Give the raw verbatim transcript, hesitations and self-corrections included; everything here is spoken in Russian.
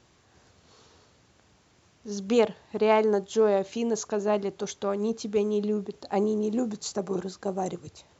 сбер реально джой и афина сказали то что они тебя не любят они не любят с тобой разговаривать